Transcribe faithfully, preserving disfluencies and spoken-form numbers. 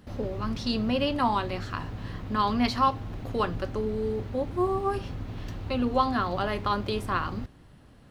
โหบางทีไม่ได้นอนเลยค่ะน้องเนี่ยชอบข่วนประตูโอ้ยไม่รู้ว่าเหงาอะไรตอนตีสาม